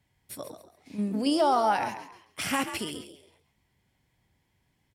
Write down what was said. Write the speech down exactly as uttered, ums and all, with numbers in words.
Mm. We are happy